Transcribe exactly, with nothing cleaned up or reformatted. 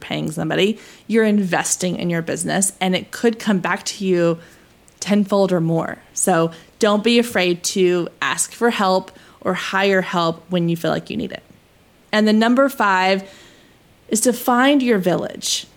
paying somebody, you're investing in your business, and it could come back to you tenfold or more. So don't be afraid to ask for help or hire help when you feel like you need it. And then number five is to find your village.